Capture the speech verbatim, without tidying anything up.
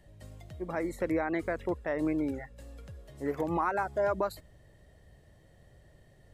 कि भाई सरियाने का तो टाइम ही नहीं है। देखो माल आता है बस